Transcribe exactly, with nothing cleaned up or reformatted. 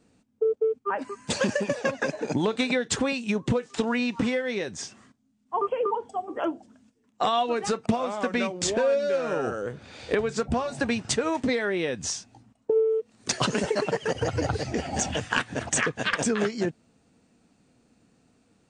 I... Look at your tweet. You put three periods. Okay, well, so... Uh, oh, it's supposed oh, to be no two. Wonder. It was supposed to be two periods. Delete your...